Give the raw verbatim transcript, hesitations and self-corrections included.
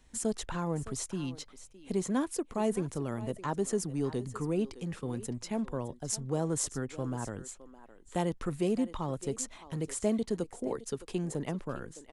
such power and prestige, it is not surprising to learn that abysses wielded great influence in temporal as well as spiritual matters, that it pervaded politics and extended to the courts of kings and emperors,